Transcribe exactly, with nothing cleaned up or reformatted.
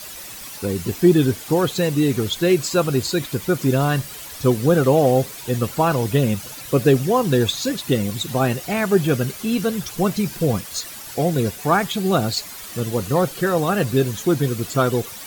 They defeated, of course, San Diego State seventy-six to fifty-nine to win it all in the final game. But they won their six games by an average of an even twenty points, only a fraction less than what North Carolina did in sweeping to the title